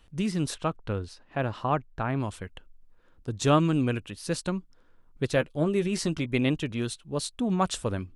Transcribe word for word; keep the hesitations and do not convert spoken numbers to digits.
These instructors had a hard time of it. The German military system, which had only recently been introduced, was too much for them.